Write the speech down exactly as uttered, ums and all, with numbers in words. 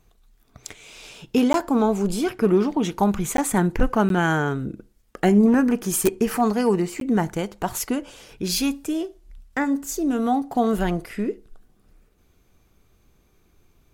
Et là, comment vous dire que le jour où j'ai compris ça, c'est un peu comme un, un immeuble qui s'est effondré au-dessus de ma tête parce que j'étais intimement convaincue